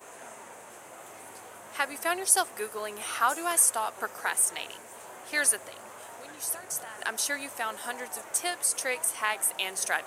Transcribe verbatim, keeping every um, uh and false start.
Have you found yourself Googling, how do I stop procrastinating? Here's the thing. When you search that, I'm sure you found hundreds of tips, tricks, hacks, and strategies.